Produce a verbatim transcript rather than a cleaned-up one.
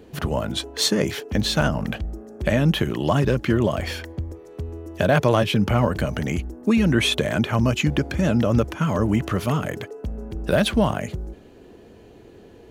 loved ones safe and sound, and to light up your life. At Appalachian Power Company, we understand how much you depend on the power we provide. That's why